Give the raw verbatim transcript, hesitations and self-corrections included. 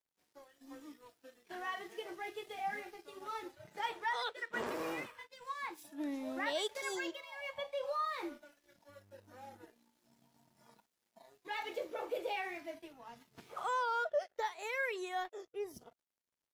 The rabbit's gonna break into Area fifty-one. Guys, rabbit's gonna break into Area fifty-one. Rabbit's gonna break into Area fifty-one. Rabbit just broke into Area fifty-one. Oh, the area is